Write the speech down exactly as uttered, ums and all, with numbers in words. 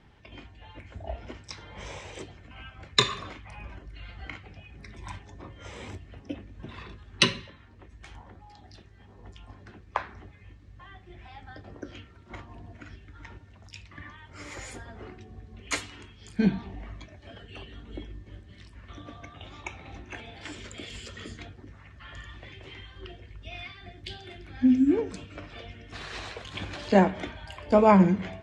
Hmm. Mm-hmm. แซ่บกระวัง